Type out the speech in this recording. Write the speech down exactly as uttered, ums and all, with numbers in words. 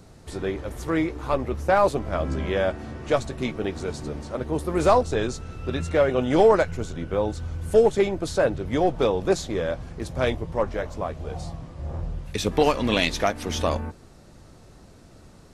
Subsidy of three hundred thousand pounds a year just to keep in existence. And of course the result is that it's going on your electricity bills. fourteen percent of your bill this year is paying for projects like this. It's a blight on the landscape for a start.